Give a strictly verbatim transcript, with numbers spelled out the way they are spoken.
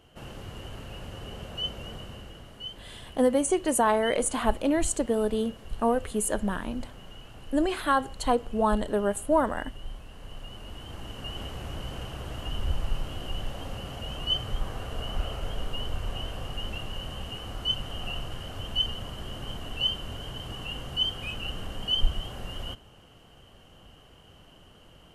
And the basic desire is to have inner stability or peace of mind. And then we have type one, the reformer.